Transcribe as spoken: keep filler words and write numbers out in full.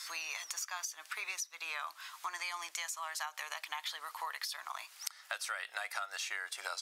We had discussed in a previous video, one of the only D S L Rs out there that can actually record externally. That's right. Nikon this year, two thousand